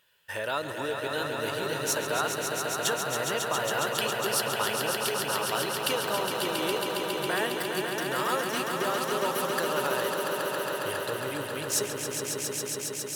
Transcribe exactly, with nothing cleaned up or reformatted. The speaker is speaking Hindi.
हैरान हुए बिना नहीं रह सका जब मैंने पाया कि इस माइनर के नाबालिग के अकाउंट के लिए बैंक इतना अधिक ब्याज दर ऑफर कर रहा है। यह तो मेरी उम्मीद से